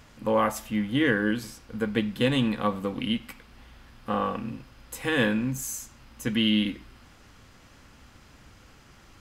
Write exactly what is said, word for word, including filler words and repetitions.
the last few years, the beginning of the week um, tends to be